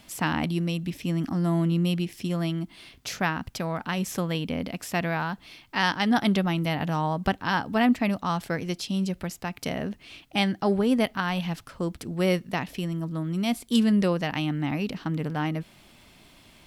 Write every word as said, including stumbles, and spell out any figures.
sad. You may be feeling alone. You may be feeling trapped or isolated, et cetera. Uh, I'm not undermining that at all. But uh, what I'm trying to offer is a change of perspective and a way that I have coped with that feeling of loneliness, even though that I am married, alhamdulillah, and